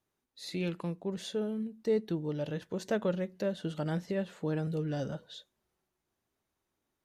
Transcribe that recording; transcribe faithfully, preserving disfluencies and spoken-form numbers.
Si el concursante tuvo la respuesta correcta, sus ganancias fueron dobladas.